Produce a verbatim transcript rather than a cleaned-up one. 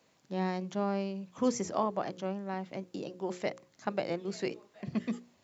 ya enjoy cruise is all about enjoying life and eat and grow fat come back then lose weight